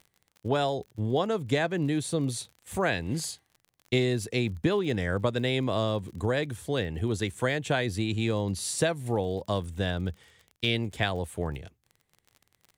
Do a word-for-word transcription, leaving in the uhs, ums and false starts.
Well, one of Gavin Newsom's friends is a billionaire by the name of Greg Flynn, who is a franchisee. He owns several of them in California.